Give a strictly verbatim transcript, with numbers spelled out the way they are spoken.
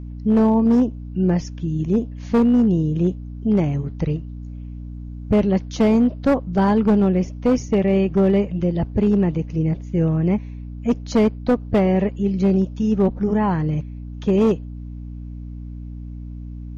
Nomi maschili, femminili, neutri. Per l'accento valgono le stesse regole della prima declinazione, eccetto per il genitivo plurale, che